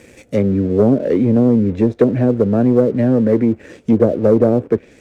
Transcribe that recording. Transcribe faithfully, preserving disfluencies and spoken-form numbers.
and you want, you know, and you just don't have the money right now, or maybe you got laid off, but